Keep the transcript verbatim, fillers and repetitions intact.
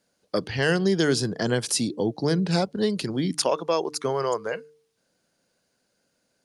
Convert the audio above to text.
Apparently, there's an N F T Oakland happening. Can we talk about what's going on there?